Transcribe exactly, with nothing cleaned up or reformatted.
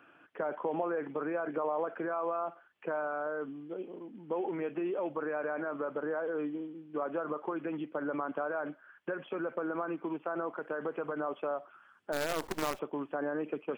کە کۆمەڵێک بڕیار گەڵاڵە کراوە کە بەو ئومێدەی ئەو بڕیارانە بە دوجار بە کۆی دەنگی پەرلەمانتاران دەربچێت لە پەرلەمانی کوردستانەوە کە تایبەتە بە ناوچە ئەو ناوچە کوردستانیانەی کە